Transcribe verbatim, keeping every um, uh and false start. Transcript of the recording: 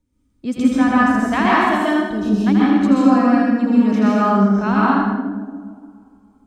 Если стараться сдаться, то жена непутевая не удержала языка.